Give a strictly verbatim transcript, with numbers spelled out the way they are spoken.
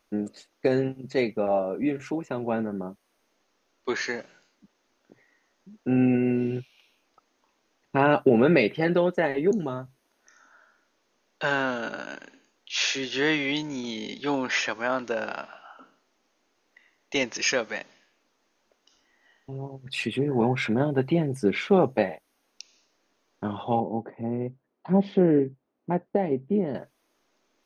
嗯，跟这个运输相关的吗？不是。嗯，它我们每天都在用吗？嗯，取决于你用什么样的电子设备。哦，取决于我用什么样的电子设备。然后，OK，它是它带电，